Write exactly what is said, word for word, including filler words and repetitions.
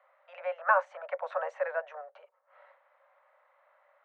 i livelli massimi che possono essere raggiunti.